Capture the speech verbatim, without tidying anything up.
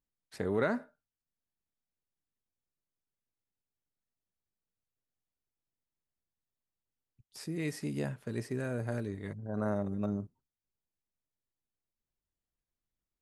¿Segura? Sí, sí, ya. Felicidades, Ali. que has ganado, ganado.